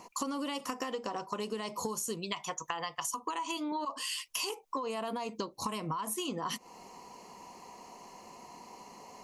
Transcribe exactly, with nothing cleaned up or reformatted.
このぐらいかかるからこれぐらい工数見なきゃとか、なんかそこら辺を結構やらないとこれまずいな